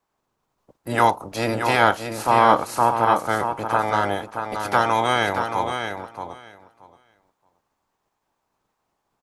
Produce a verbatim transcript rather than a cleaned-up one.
Yok, di diğer sağ sağ tarafta bir tane hani iki tane oluyor ya yumurtalı.